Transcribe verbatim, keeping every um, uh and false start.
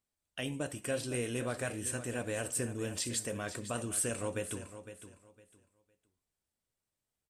Hainbat ikasle elebakar izatera behartzen duen sistemak badu zer hobetu.